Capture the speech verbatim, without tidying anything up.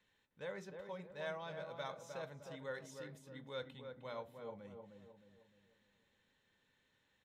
There is a there point is a there, point I'm there, at about, about seventy, where it seems to be working well for me.